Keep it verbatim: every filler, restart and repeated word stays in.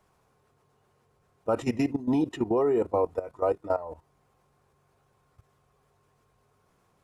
But he didn't need to worry about that right now.